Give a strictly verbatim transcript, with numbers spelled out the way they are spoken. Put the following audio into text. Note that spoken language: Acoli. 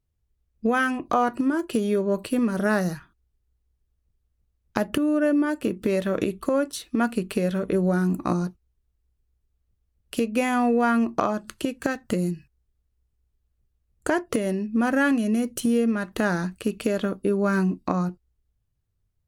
Wang ot ma kiyubo ki maraya. Ature ma kipito i koc ma kiketo i wang ot. Kigengo wang ot ki katen. Katen ma rangine tye matar kiketo i wang ot.